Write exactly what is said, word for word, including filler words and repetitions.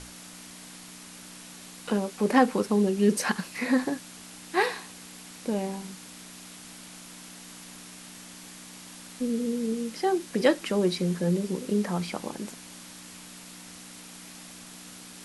呃，不太普通的日常。对啊，嗯，像比较久以前，可能就什么樱桃小丸子。